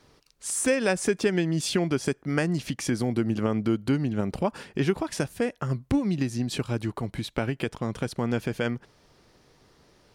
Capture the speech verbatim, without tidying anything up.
C'est la septième émission de cette magnifique saison deux mille vingt-deux deux mille vingt-trois et je crois que ça fait un beau millésime sur Radio Campus Paris quatre-vingt-treize neuf F M.